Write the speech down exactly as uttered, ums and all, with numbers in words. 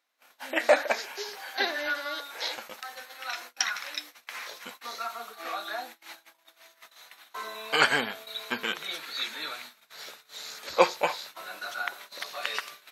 Magkakagusto agad. Hindi, imposible yun. Oh, oh.